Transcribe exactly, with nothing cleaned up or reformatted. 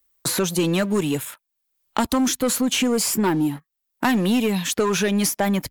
Рассуждения Гурьев. О том, что случилось с нами. О мире, что уже не станет